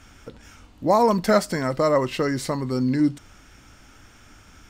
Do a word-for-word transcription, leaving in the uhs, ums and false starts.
While I'm testing, I thought I would show you some of the new